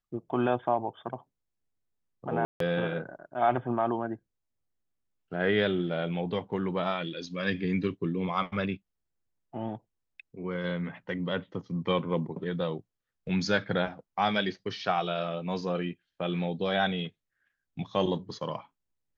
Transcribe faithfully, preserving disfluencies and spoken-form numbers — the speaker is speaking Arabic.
الكلية صعبة بصراحة. أنا و- عارف المعلومة دي. فهي ال- الموضوع كله بقى الاسبوعين الجايين دول كلهم عملي، مم. ومحتاج بقى انت تتدرب وكده و- ومذاكرة عملي تخش على نظري، فالموضوع يعني مخلط بصراحة.